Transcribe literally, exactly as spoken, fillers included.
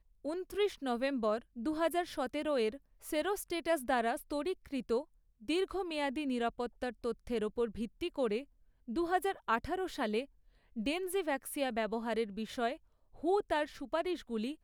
ঊনত্রিশ নভেম্বর দুহাজার সতেরো এর সেরোস্টেটাস দ্বারা স্তরীকৃত দীর্ঘমেয়াদী নিরাপত্তার তথ্যের ওপর ভিত্তি করে দুহাজার আঠারো সালে ডেনজিভ্যাক্সিয়া ব্যবহারের বিষয়ে হু তার সুপারিশগুলি